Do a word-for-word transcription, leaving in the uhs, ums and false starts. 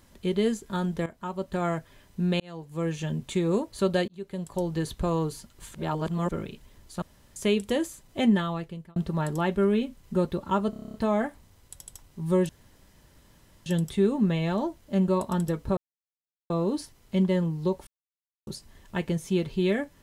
it is under avatar male version two, so that you can call this pose Violet Marbury. So save this, and now I can come to my library, go to avatar version two male, and go under pose, and then look for pose. I can see it here.